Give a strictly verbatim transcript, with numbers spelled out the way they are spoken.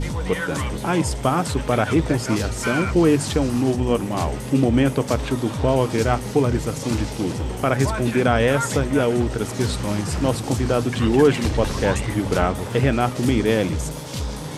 Portanto, há espaço para reconciliação ou este é um novo normal? Um momento a partir do qual haverá polarização de tudo? Para responder a essa e a outras questões, nosso convidado de hoje no podcast Rio Bravo é Renato Meirelles,